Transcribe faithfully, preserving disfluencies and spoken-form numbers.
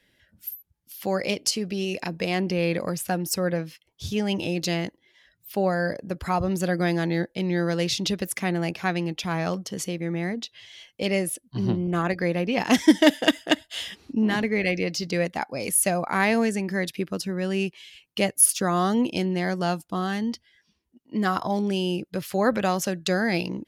for it to be a Band-Aid or some sort of healing agent for the problems that are going on in your, in your relationship. It's kind of like having a child to save your marriage. It is mm-hmm. not a great idea. Not a great idea to do it that way. So I always encourage people to really get strong in their love bond, not only before, but also during